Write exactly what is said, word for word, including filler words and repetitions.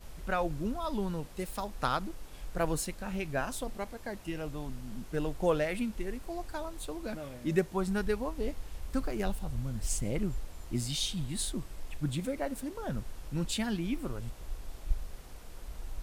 para algum aluno ter faltado, para você carregar a sua própria carteira do, do, pelo colégio inteiro e colocar lá no seu lugar. Não, é. E depois ainda devolver. Então, e ela falava, mano, sério? Existe isso? Tipo, de verdade. Eu falei, mano, não tinha livro.